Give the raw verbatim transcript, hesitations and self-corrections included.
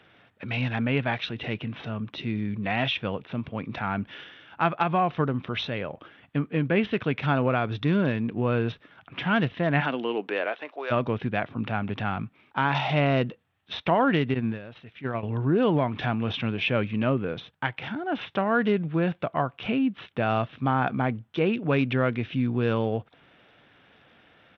man, I may have actually taken some to Nashville at some point in time. I've, I've offered them for sale. And, and basically kind of what I was doing was I'm trying to thin out a little bit. I think we all go through that from time to time. I had started in this, if you're a real long-time listener of the show, you know this. I kind of started with the arcade stuff, my, my gateway drug, if you will.